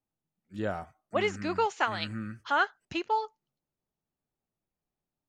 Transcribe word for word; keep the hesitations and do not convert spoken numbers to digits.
Yeah. What mm-hmm. is Google selling? Mm-hmm. Huh? People?